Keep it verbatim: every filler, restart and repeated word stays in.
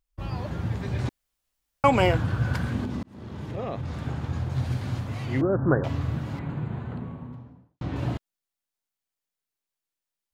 Oh man. Oh. U S mail.